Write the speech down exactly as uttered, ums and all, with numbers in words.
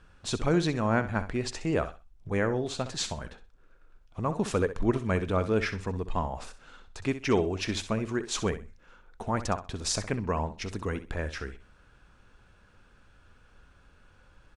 Supposing I am happiest here, we are all satisfied. And Uncle Philip would have made a diversion from the path to give George his favourite swing, quite up to the second branch of the great pear tree.